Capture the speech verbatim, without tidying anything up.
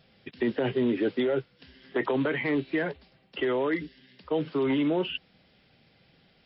distintas iniciativas de convergencia que hoy confluimos